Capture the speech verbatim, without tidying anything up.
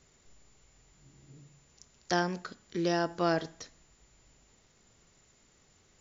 танк леопард